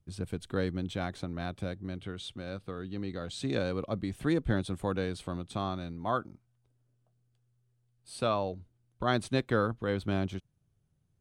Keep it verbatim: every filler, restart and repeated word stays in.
Because if it's Graveman, Jackson, Matek, Minter, Smith, or Yimi Garcia, it would I'd be three appearances in four days for Matan and Martin. So Brian Snitker, Braves manager,